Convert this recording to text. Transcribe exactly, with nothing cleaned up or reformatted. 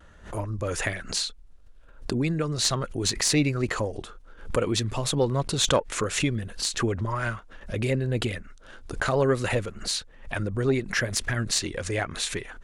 on both hands. The wind on the summit was exceedingly cold, but it was impossible not to stop for a few minutes to admire, again and again, the colour of the heavens and the brilliant transparency of the atmosphere.